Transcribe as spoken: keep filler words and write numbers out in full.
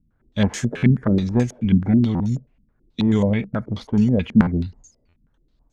Elle fut créée par les elfes de Gondolin et aurait appartenu à Tuathal.